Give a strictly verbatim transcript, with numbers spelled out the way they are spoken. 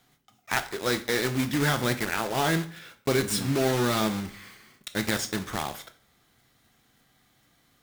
like, and we do have like an outline, but it's more, um, I guess, improv.